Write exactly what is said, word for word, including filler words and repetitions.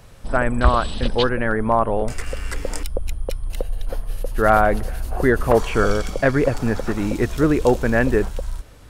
I'm not an ordinary model. Drag, queer culture, every ethnicity, it's really open-ended.